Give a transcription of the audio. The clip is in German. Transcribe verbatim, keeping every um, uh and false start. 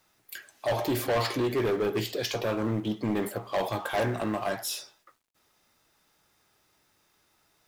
Auch die Vorschläge der Berichterstatterin bieten dem Verbraucher keinen Anreiz.